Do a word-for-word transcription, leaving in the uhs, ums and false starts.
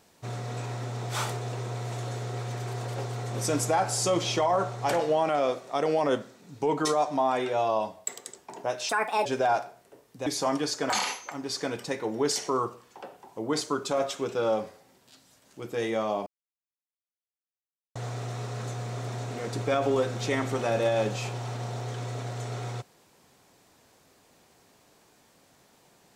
And since that's so sharp, I don't want to I don't want to booger up my uh, that sharp edge of that, that. So I'm just gonna I'm just gonna take a whisper a whisper touch with a with a uh, you know, to bevel it and chamfer that edge.